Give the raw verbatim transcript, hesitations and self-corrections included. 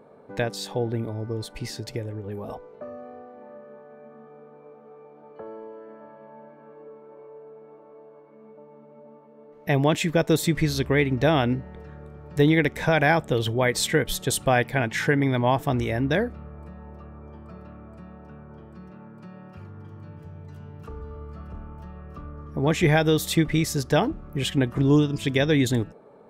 that's holding all those pieces together really well. And once you've got those two pieces of grating done, then you're going to cut out those white strips just by kind of trimming them off on the end there. And once you have those two pieces done, you're just going to glue them together using